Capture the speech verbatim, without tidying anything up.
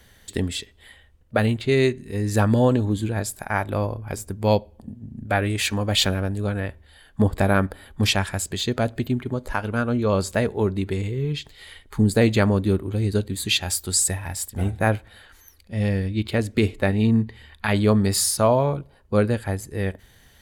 میشه. برای اینکه زمان حضور حضرت اعلی حضرت باب برای شما و شنوندگان محترم مشخص بشه، بعد بگیم که ما تقریبا الان یازده اردیبهشت پانزده جمادی الاولی هزار و دویست و شصت و سه هستیم. یعنی در یکی از بهترین ایام سال وارد